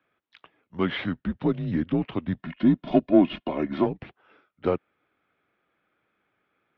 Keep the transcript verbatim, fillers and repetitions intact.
Monsieur Pupponi et d'autres députés proposent par exemple d'un